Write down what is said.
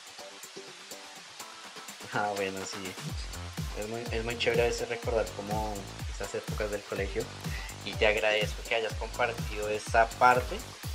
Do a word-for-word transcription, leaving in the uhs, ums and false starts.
Ah, bueno, sí. Es muy, es muy chévere a veces recordar como esas épocas del colegio y te agradezco que hayas compartido esa parte